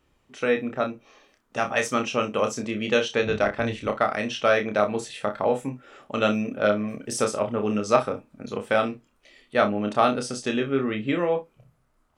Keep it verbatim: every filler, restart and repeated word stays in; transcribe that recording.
traden kann, da weiß man schon, dort sind die Widerstände, da kann ich locker einsteigen, da muss ich verkaufen und dann ähm, ist das auch eine runde Sache. Insofern, ja, momentan ist es Delivery Hero